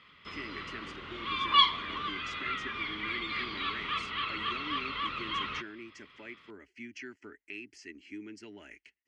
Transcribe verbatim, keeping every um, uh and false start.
King attempts to build his empire at the expense of the remaining human race. A young ape begins a journey to fight for a future for apes and humans alike.